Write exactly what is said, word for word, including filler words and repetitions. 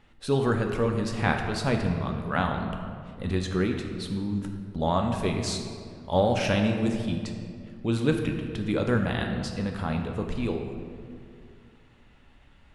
Silver had thrown his hat beside him on the ground, and his great, smooth, blond face, all shining with heat, was lifted to the other man's in a kind of appeal.